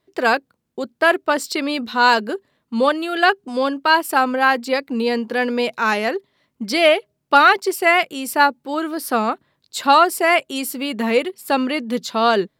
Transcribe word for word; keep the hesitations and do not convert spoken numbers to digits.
क्षेत्रक उत्तर पश्चिमी भाग मोन्यूलक मोन्पा साम्राज्यक नियन्त्रणमे आयल, जे पाँच सए ईसा पूर्वसँ छओ सए ईस्वी धरि समृद्ध छल।